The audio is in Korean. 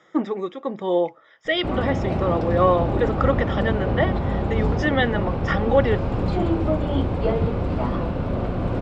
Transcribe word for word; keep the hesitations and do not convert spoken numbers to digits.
정도 쪼끔 더 세이브를 할 수 있더라고요. 그래서 그렇게 다녔는데 근데 요즘에는 막 장거리를 출입문이 열립니다.